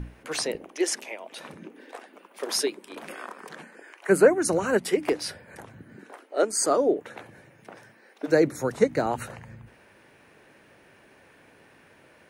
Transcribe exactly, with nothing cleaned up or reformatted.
percent discount from SeatGeek. Because there was a lot of tickets unsold the day before kickoff.